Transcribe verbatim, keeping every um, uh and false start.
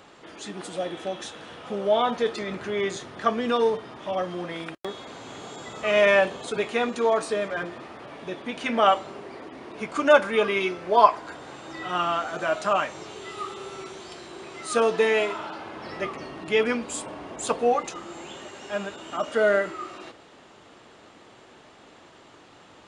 civil society folks who wanted to increase communal harmony. And so they came towards him and they picked him up. He could not really walk uh, at that time. So they, they gave him support, and after